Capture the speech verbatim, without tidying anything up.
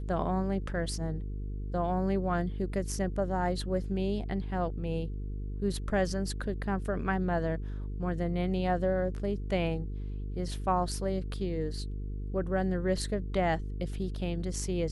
the only person, the only one who could sympathize with me and help me, whose presence could comfort my mother more than any other earthly thing, is falsely accused, would run the risk of death if he came to see his